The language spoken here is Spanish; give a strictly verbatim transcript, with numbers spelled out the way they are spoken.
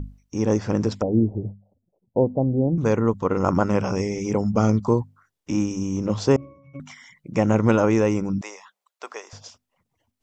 ir a diferentes países. O también verlo por la manera de ir a un banco y, no sé, ganarme la vida ahí en un día. ¿Tú qué dices?